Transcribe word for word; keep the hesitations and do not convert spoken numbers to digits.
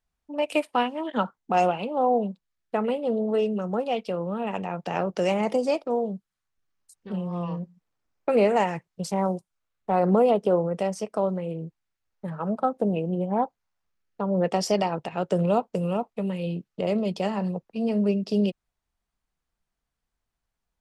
Mấy cái khóa học bài bản luôn, cho mấy nhân viên mà mới ra trường á là đào tạo từ A tới Z luôn. Ồ. Ừm, có nghĩa là sao? Rồi mới ra trường người ta sẽ coi mày là hổng có kinh nghiệm gì hết, xong rồi người ta sẽ đào tạo từng lớp, từng lớp cho mày để mày trở thành một cái nhân viên chuyên nghiệp.